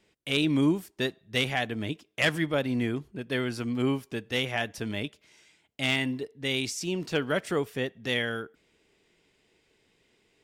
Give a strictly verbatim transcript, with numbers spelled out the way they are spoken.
a move that they had to make. Everybody knew that there was a move that they had to make. And they seemed to retrofit their